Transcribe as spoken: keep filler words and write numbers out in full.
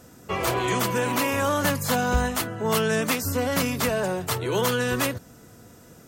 You beg me all the time, won't let me say yeah. You won't let me